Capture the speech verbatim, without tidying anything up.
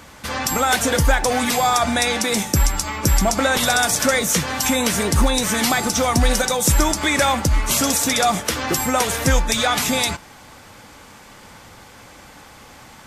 Blind to the fact of who you are, maybe. My bloodline's crazy. Kings and queens and Michael Jordan rings. I go stupido, sucio. The flow's filthy, y'all can't